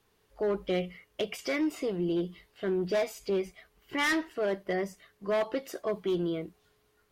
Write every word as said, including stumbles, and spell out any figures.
Quoted extensively from Justice Frankfurter's Gobitz's opinion.